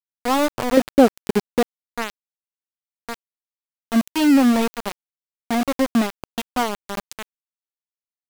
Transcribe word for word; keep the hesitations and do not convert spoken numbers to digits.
All overtook the ship and seeing them later, planted his men to keep fire on the ship.